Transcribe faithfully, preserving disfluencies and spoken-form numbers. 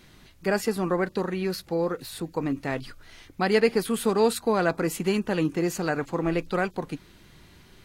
Gracias, don Roberto Ríos, por su comentario. María de Jesús Orozco, a la presidenta le interesa la reforma electoral porque